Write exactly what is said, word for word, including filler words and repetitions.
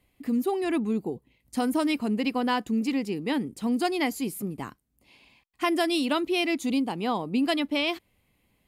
금속류를 물고 전선을 건드리거나 둥지를 지으면 정전이 날 수 있습니다. 한전이 이런 피해를 줄인다며 민간협회에